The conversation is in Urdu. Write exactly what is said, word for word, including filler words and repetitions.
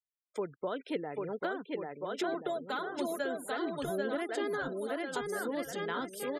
فٹ بال کھلاڑیوں کا چوٹوں کا مسلسل افسوسناک